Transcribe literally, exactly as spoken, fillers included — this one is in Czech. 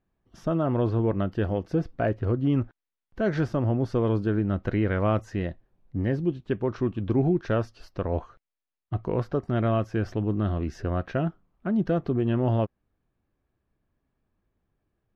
sa nám rozhovor natiahol cez päť hodín, takže som ho musel rozdeliť na tri relácie. Dnes budete počuť druhú časť z troch. Ako ostatné relácie Slobodného vysielača, ani táto by nemohla